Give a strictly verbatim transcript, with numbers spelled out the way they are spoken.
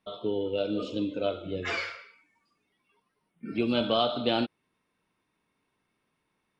को गैर मुस्लिम करार दिया गया। जो मैं बात बयान